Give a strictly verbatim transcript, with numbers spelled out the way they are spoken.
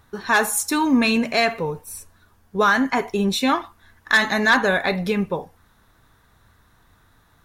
has two main airports, one at Incheon and another at Gimpo.